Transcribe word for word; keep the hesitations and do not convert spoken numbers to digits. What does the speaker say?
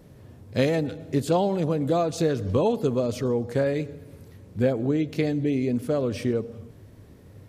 And it's only when God says both of us are okay that we can be in fellowship